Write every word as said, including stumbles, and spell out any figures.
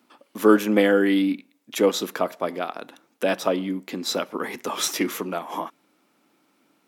Virgin Mary, Joseph cucked by God. That's how you can separate those two from now on.